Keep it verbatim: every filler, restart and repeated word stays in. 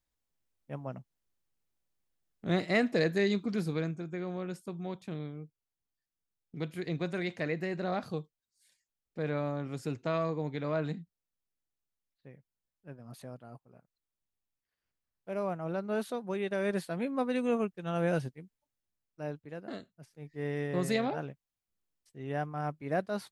Bien bueno. Eh, Entrete, yo encuentro súper entrete como el stop motion. Encuentro, encuentro que es caleta de trabajo, pero el resultado como que lo vale. Sí, es demasiado trabajo, la verdad. Pero bueno, hablando de eso, voy a ir a ver esa misma película porque no la veo hace tiempo, la del pirata. Eh, Así ¿Cómo se que llama? dale. Se llama Piratas